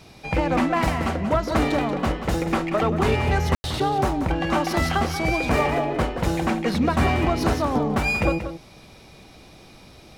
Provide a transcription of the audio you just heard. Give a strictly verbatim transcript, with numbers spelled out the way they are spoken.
Had a mind, wasn't dumb, but a weakness was shown, cause his hustle was wrong. His mind was his own, but